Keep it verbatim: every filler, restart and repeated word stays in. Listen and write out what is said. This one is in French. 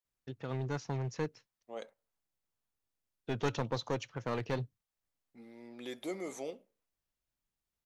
El Pyramida cent vingt-sept. Ouais. Et toi, tu en penses quoi? Tu préfères lequel? Hmm, les deux me vont.